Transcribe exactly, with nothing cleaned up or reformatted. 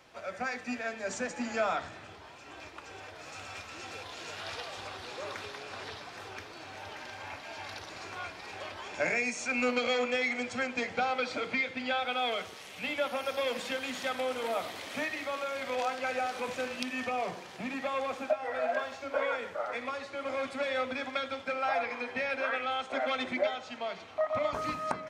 vijftien en zestien jaar. Race nummer negenentwintig, dames veertien jaar en ouder. Nina van der Boom, Shalisha Monoa, Didi van Leuvel, Anja Jacobs en Judy Bouw. Judy Bouw was de dame in match nummer één. In match nummer twee, op dit moment ook de leider in de derde en laatste kwalificatiematch. Positie